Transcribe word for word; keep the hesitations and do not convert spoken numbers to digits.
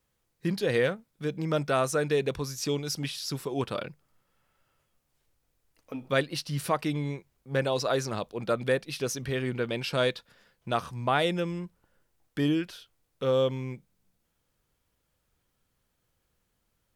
hinterher wird niemand da sein, der in der Position ist, mich zu verurteilen. Und weil ich die fucking Männer aus Eisen habe. Und dann werde ich das Imperium der Menschheit nach meinem Bild ähm,